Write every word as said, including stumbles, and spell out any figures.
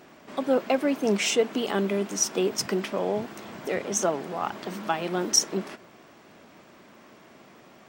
Although everything should be under the state's control, there is a lot of violence and